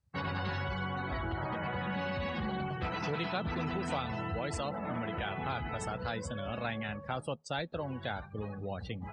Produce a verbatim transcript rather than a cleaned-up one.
สวัสดีครับคุณผู้ฟัง Voice of America ภาคภาษาไทยเสนอรายงานข่าวสดสายตรงจากกรุงวอชิง